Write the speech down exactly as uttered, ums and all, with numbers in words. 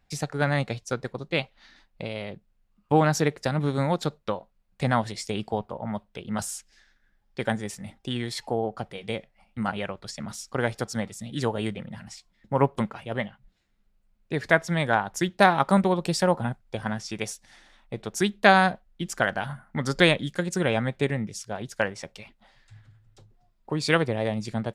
施策が何か必要ってことで、えー、ボーナスレクチャーの部分をちょっと手直ししていこうと思っています。っていう感じですね。っていう思考過程で今やろうとしてます。これが一つ目ですね。以上がユーデミの話。もうろっぷんか。やべえな。で、二つ目が Twitter アカウントごと消したろうかなって話です。えっと、Twitter いつからだ？もうずっといっかげつぐらいやめてるんですが、いつからでしたっけ？こういう調べてる間に時間経っ